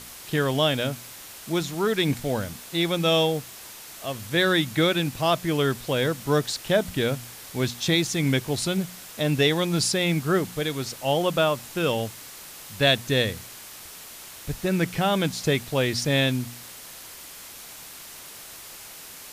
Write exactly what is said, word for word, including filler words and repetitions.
Carolina was rooting for him, even though a very good and popular player, Brooks Koepka, was chasing Mickelson, and they were in the same group. But it was all about Phil that day. But then the comments take place, and